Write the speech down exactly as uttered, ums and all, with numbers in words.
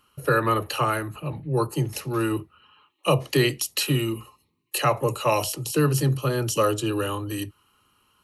a fair amount of time um, working through updates to capital costs and servicing plans, largely around the